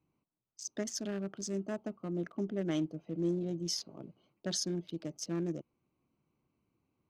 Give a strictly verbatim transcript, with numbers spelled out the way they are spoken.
Spesso era rappresentata come il complemento femminile di Sole, personificazione del